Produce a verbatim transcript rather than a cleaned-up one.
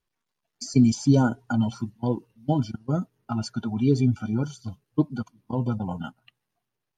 S'inicià en el futbol molt jove a les categories inferiors del Club de Futbol Badalona.